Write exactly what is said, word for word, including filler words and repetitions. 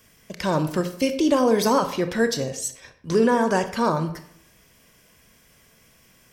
Com for fifty dollars off your purchase. Blue Nile dot com.